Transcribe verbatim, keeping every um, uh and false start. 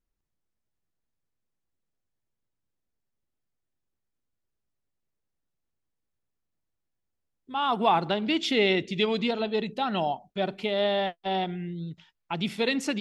Ma guarda, invece ti devo dire la verità, no, perché ehm, a differenza di